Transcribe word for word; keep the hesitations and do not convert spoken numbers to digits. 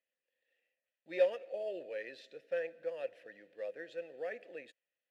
We ought always to thank God for you, brothers, and rightly so.